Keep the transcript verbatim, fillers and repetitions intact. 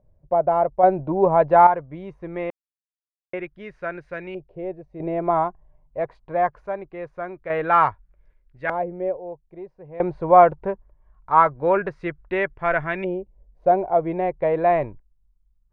पदार्पण दू हजार बीस में अमेरिकी सनसनीखेज सिनेमा एक्सट्रैक्शन के संग कयलाह, जाहिमे ओ क्रिस हेम्सवर्थ आ गोल्डशिफ्टे फरहनी संग अभिनय कयलनि।